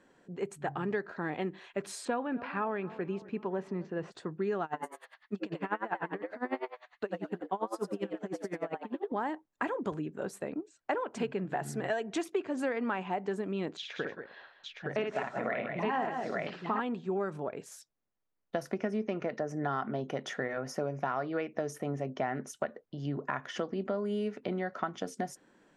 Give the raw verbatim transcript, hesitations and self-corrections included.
it's the undercurrent. And it's so empowering for these people listening to this to realize you can have that undercurrent, but you can also be in a place where you're like, you know what? I don't believe those things. I don't take investment. Like, just because they're in my head doesn't mean it's true. It's true. That's exactly right. Yes. Right. Find your voice. Just because you think it does not make it true. So evaluate those things against what you actually believe in your consciousness.